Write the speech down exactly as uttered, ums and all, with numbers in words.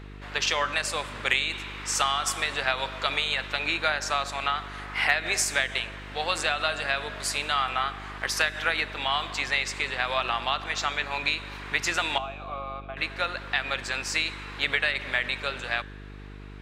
The shortness of breath, सांस में जो है वो कमी या तंगी का एहसास होना, हैवी स्वेटिंग, बहुत ज़्यादा जो है वो पसीना आना एटसेट्रा, ये तमाम चीज़ें इसके जो है वो अलामात में शामिल होंगी। Which is a medical emergency, ये बेटा एक मेडिकल जो है